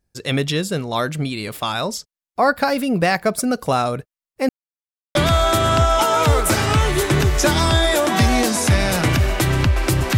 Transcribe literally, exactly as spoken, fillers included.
images and large media files, archiving backups in the cloud, and oh,